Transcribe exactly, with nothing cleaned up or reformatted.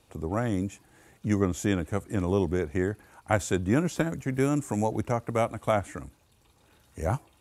to the range. You're going to see in a, in a little bit here. I said, do you understand what you're doing from what we talked about in the classroom? Yeah.